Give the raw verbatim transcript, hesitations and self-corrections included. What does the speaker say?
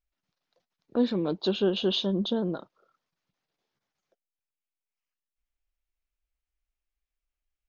为什么就是是深圳呢？